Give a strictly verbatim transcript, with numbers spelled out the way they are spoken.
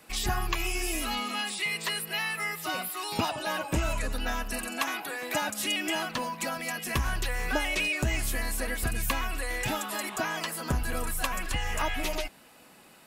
Show me so much she just never falls through. popular 표현해도 나한테는 안 돼. 깝치면 본겸이한테 안 돼. My English translator 사는 상대. 현찰이 방에서 만들어 볼 상대. 앞으로